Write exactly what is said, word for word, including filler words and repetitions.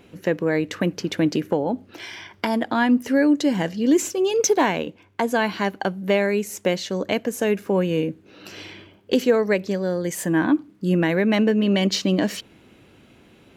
February twenty twenty-four, and I'm thrilled to have you listening in today as I have a very special episode for you. If you're a regular listener, you may remember me mentioning a few